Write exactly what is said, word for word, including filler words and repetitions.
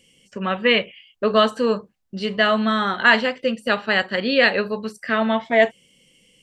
costuma ver, eu gosto de dar uma. Ah, já que tem que ser alfaiataria, eu vou buscar uma alfaiataria